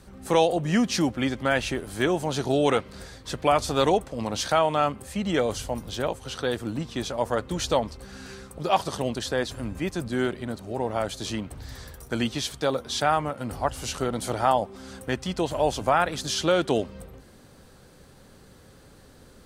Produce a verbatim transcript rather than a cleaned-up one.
Vooral op YouTube liet het meisje veel van zich horen. Ze plaatste daarop, onder een schuilnaam, video's van zelfgeschreven liedjes over haar toestand. Op de achtergrond is steeds een witte deur in het horrorhuis te zien. De liedjes vertellen samen een hartverscheurend verhaal. Met titels als Waar is de sleutel?